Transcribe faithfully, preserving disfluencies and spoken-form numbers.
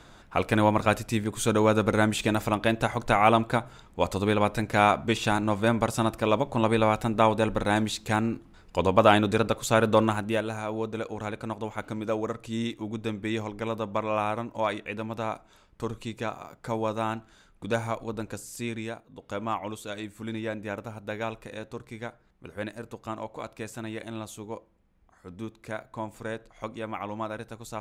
halkani waa marqaati T V ku soo dhawaada barnaamijkeena falanqeynta xogta caalamka waa toddoba iyo labaatanka bisha November sanadka laba kun laba iyo labaatan daawadayaal barnaamijkan qodobada aynu diradda ku saari doonaa haddii Allaha awood leh uu raali ka noqdo waxaa kamid ah wararkii ugu dambeeyay howlgallada ballaaran oo ay ciidamada Turkiga ka wadaan gudaha wadanka Syria duqeymaha culus ay fulinayaan diyaaradaha dagaalka ee Turkiga madaxweyne Erdogan oo ku adkeysanaya in la sugo xuduudka koonfureed xog iyo macluumaad arrinta ku